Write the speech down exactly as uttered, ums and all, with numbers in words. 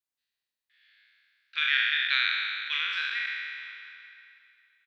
thời điểm hiện tại phần lớn diện tích